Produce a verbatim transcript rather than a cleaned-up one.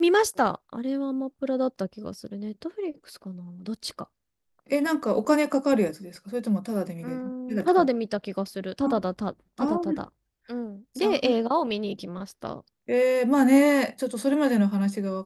見ました。あれはアマプラだった気がする。ネットフリックスかな、どっちか。え、なんかお金かかるやつですか？それともタダで見うれる？ーん、タダで見た気がする。ただだ、た、ただたあ、だ。うん。で、映画を見に行きました。えー、まあね、ちょっとそれまでの話が